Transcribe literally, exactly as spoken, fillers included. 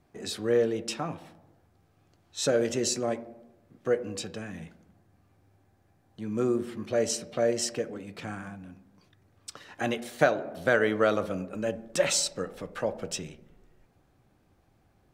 It's really tough. So it is like Britain today. You move from place to place, get what you can, and, and it felt very relevant, and they're desperate for property.